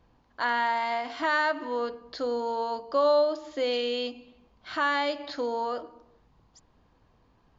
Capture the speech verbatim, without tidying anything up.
I have to go say hi to